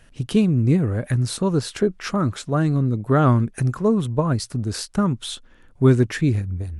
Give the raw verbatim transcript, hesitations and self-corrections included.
He came nearer and saw the stripped trunks lying on the ground, and close by stood the stumps where the tree had been.